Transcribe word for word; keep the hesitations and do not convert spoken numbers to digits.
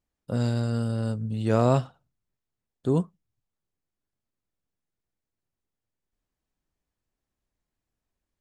Ähm, ja, du?